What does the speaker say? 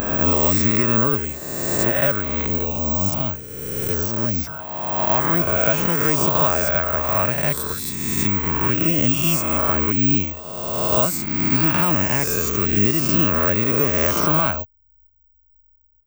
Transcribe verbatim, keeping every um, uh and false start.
and the ones who get in early, so everyone can go home on time. There's Grainger, offering professional-grade supplies backed by product experts, so you can quickly and easily find what you need. Plus, you can count on access to a committed team ready to go the extra mile